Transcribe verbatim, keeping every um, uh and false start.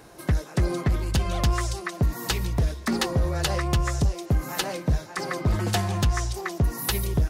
Give me that, oh, I like this. I like that, oh, baby, give me this. Give me that.